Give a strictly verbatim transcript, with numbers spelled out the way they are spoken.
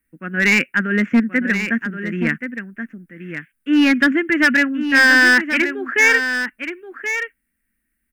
Cuando eres adolescente, Cuando preguntas, eres tontería. adolescente preguntas tontería. Y entonces empieza a preguntar, empieza a ¿eres preguntar, mujer? ¿Eres mujer?